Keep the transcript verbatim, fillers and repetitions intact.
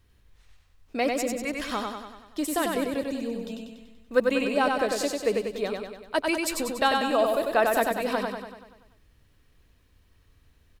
ਮੈਂ ਚਿੰਤਤ ਹਾਂ ਕਿ ਸਾਡੇ ਪ੍ਰਤੀਯੋਗੀ ਵਧੇਰੇ ਆਕਰਸ਼ਕ ਤਰੀਕਿਆਂ ਅਤੇ ਛੂਟਾਂ ਦੀ ਔਫ਼ਰ ਕਰ ਸਕਦੇ ਹਨ।